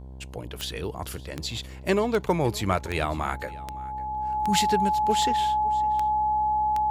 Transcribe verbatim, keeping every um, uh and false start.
point of sale, advertenties en ander promotiemateriaal maken. Hoe zit het met het proces?